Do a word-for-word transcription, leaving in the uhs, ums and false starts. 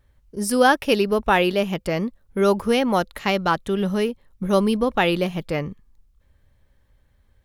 জুৱা খেলিব পাৰিলেহেঁতেন ৰঘুৱে মদ খাই বাতুল হৈ ভ্ৰমিব পাৰিলেহেঁতেন